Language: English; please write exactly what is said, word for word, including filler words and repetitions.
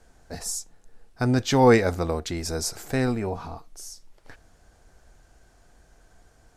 This and the joy of the Lord Jesus fill your hearts.